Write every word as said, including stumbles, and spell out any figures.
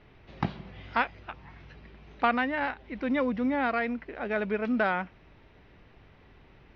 A panahnya itunya ujungnya arahin agak lebih rendah.